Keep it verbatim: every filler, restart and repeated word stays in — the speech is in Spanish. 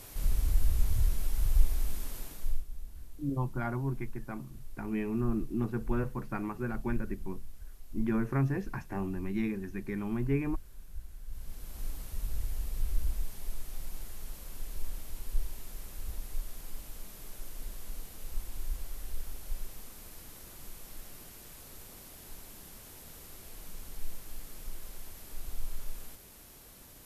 No, claro, porque es que tam- también uno no se puede forzar más de la cuenta, tipo, yo el francés hasta donde me llegue, desde que no me llegue más.